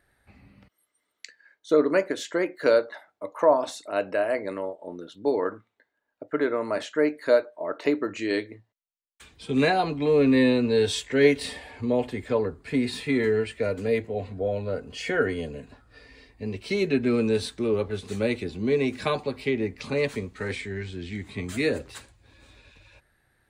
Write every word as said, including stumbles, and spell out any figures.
So to make a straight cut across a diagonal on this board, I put it on my straight cut or taper jig. So now I'm gluing in this straight multicolored piece here. It's got maple, walnut, and cherry in it. And the key to doing this glue up is to make as many complicated clamping pressures as you can get.